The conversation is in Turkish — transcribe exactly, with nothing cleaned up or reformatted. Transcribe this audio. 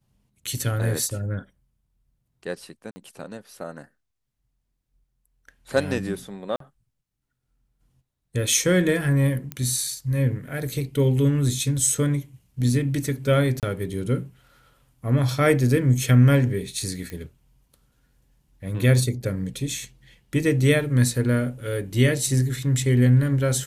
İki tane Evet. efsane. Gerçekten iki tane efsane. Sen ne Yani diyorsun buna? ya şöyle hani biz ne bileyim erkekte olduğumuz için Sonic bize bir tık daha hitap ediyordu. Ama Haydi de mükemmel bir çizgi film. Yani Hmm. gerçekten müthiş. Bir de diğer mesela e, diğer çizgi film şeylerinden biraz